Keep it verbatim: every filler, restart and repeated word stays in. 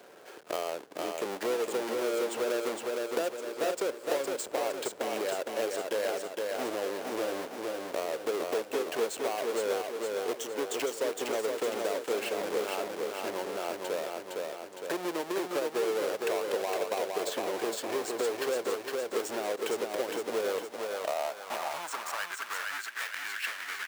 Uh, you can drill his own hoods, whatever, whatever. That's, that's a fun spot to be at as a dad. You know, when, when uh, they, they get to a spot where it's, it's just like another friend out fishing, you know, not, uh, and you know, me and Craig have talked a lot about this, you know, his, his boy Trevor is now to the point where, uh, he's excited.